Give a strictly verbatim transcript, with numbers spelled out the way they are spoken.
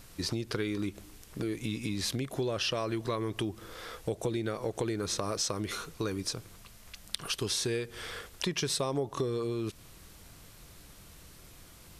iz Nitre ili iz Mikulaša, ali uglavnom tu okolina, okolina sa, samih Levica. Što se tiče samog